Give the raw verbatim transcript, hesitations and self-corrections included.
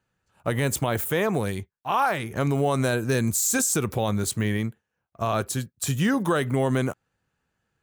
against my family. I am the one that, that insisted upon this meeting. Uh, to, to you, Greg Norman,